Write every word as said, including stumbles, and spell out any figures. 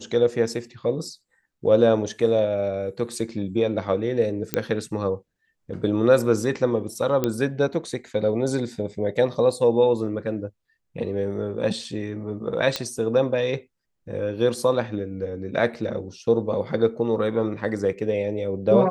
مشكله فيها سيفتي خالص، ولا مشكله توكسيك للبيئه اللي حواليه، لان في الاخر اسمه هواء. بالمناسبه الزيت لما بيتسرب، الزيت ده توكسيك، فلو نزل في في مكان خلاص هو بوظ المكان ده. يعني ما ما بقاش ما بقاش استخدام بقى ايه، آه، غير صالح لل- للاكل او الشرب او حاجه تكون قريبه من حاجه زي كده يعني، او الدواء.